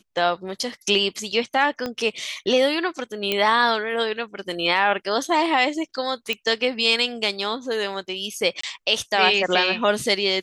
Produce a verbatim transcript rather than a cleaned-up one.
TikTok, muchos clips, y yo estaba con que le doy una oportunidad o no le doy una oportunidad, porque vos sabes a veces como TikTok es bien engañoso y como te dice, esta va a Sí, ser la sí. mejor serie de